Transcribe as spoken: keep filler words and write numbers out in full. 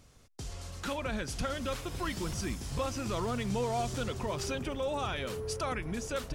COTA has turned up the frequency. Buses are running more often across Central Ohio. Starting this September,